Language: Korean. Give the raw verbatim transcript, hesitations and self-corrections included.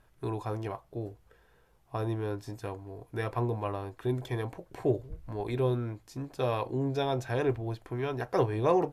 으로 가는 게 맞고, 아니면 진짜 뭐 내가 방금 말한 그랜드 캐니언 폭포 뭐 이런 진짜 웅장한 자연을 보고 싶으면 약간 외곽으로